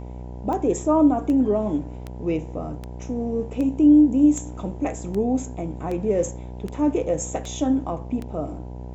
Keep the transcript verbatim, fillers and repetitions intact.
But they saw nothing wrong with uh, truncating these complex rules and ideas to target a section of people.